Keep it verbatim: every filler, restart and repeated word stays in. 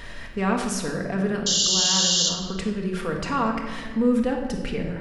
The officer, evidently glad of an opportunity for a talk, moved up to Pierre.